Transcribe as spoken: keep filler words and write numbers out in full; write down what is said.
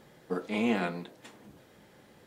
or and